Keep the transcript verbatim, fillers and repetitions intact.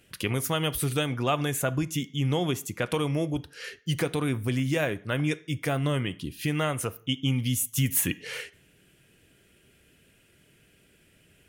Мы с вами обсуждаем главные события и новости, которые могут и которые влияют на мир экономики, финансов и инвестиций.